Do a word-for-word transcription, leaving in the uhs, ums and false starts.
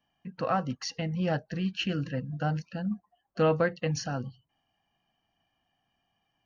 to addicts, and he had three children, Duncan, Robert, and Sally.